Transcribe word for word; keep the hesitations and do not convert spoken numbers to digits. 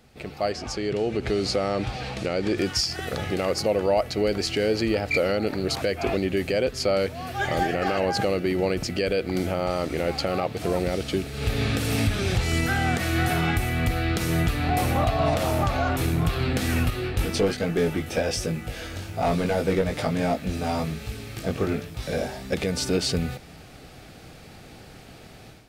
Complacency at all, because um, you know it's you know it's not a right to wear this jersey. You have to earn it and respect it when you do get it. So um, you know no one's going to be wanting to get it and uh, you know turn up with the wrong attitude. It's always going to be a big test, and um, we know they're going to come out and um, and put it uh, against us and.